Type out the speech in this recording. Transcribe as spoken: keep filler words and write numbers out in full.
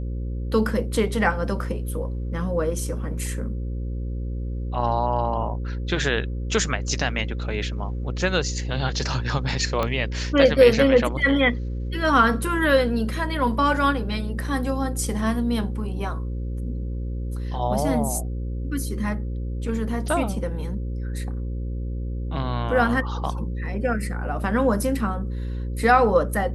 都可以，这这两个都可以做，然后我也喜欢吃。哦，就是就是买鸡蛋面就可以是吗？我真的挺想知道要买什么面，但是没事没什么。鸡蛋面，这个好像就是你看那种包装里面，一看就和其他的面不一样。哦，我现在记不起它，就是它具体的名字叫啥，嗯，不知道它的品牌叫啥了。反正我经常，只要我在